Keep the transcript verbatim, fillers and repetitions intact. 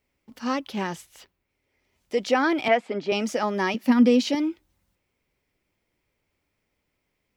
Podcasts. The John S. and James L. Knight Foundation.